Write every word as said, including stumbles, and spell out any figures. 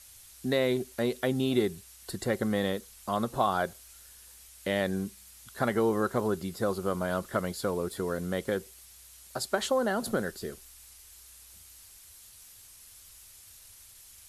Nay, I, I needed to take a minute on the pod and kind of go over a couple of details about my upcoming solo tour and make a, a special announcement or two.